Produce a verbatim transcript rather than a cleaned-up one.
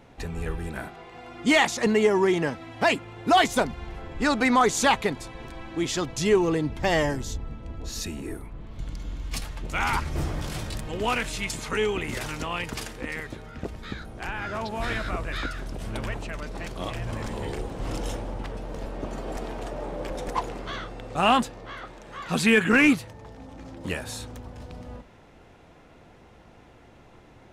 in the arena. Yes, in the arena. Hey, Lytham! You'll be my second. We shall duel in pairs. See you. Ah! But what if she's truly an anointed there to her? Ah, don't worry about it. The Witcher will take the end of it. Aunt? Has he agreed? Yes.